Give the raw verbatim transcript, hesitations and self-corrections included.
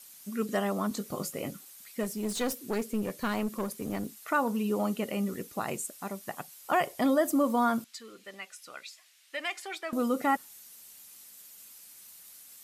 group that I want to post in, because it's just wasting your time posting and probably you won't get any replies out of that. All right, and let's move on to the next source. The next source that we'll look at